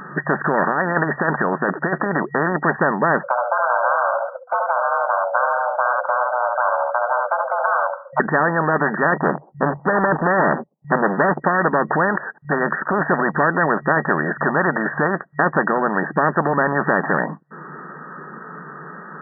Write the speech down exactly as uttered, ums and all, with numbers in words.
To score high-end essentials at fifty to eighty percent less. Italian leather jacket and so much more. And the best part about Quince, they exclusively partner with factories committed to safe, ethical, and responsible manufacturing.